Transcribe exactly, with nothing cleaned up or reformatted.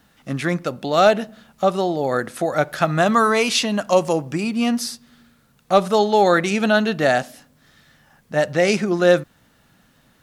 and drink the blood of the Lord for a commemoration of obedience of the Lord even unto death, that they who live